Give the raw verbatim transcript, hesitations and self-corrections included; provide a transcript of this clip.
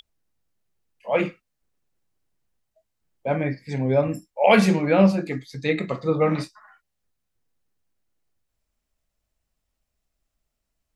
Ay, espérame, es que se me olvidaron. Ay, se me olvidaron, o sea, que se tenía que partir los brownies.